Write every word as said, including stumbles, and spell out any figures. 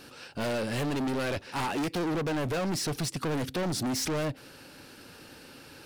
Henry Miller a je to urobené veľmi sofistikovane v tom zmysle,